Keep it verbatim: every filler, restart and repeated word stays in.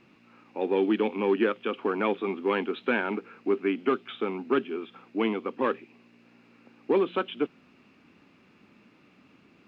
although we don't know yet just where Nelson's going to stand with the Dirks and Bridges wing of the party. Well, as such...